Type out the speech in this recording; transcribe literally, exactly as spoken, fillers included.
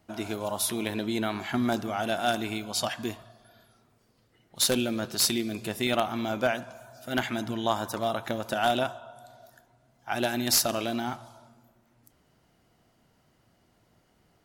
عبده ورسوله نبينا محمد وعلى آله وصحبه وسلم تسليما كثيرا. أما بعد، فنحمد الله تبارك وتعالى على أن يسر لنا